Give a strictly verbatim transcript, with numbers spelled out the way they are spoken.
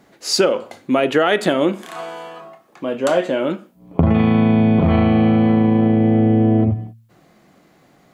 So my dry tone, my dry tone